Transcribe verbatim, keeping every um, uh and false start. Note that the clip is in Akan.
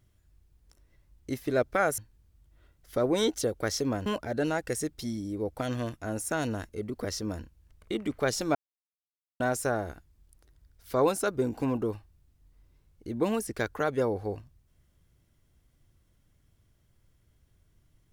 Ifila pass fa w'enyi kyerɛ Kwahyeman. Ho adan akɛse pii wɔ kwan ho ansa na edu Kwahyeman. Edu Kwahyeman na sa fa wo nsa benkum do. Ibohu sikakorabea wɔ hɔ.